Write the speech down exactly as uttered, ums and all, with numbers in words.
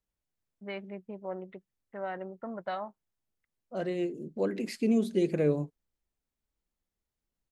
देख रही थी पॉलिटिक्स के बारे में, तुम बताओ। अरे, पॉलिटिक्स की न्यूज़ देख रहे हो?